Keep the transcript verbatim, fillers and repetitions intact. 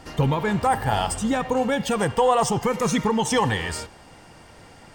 Toma ventajas y aprovecha de todas las ofertas y promociones.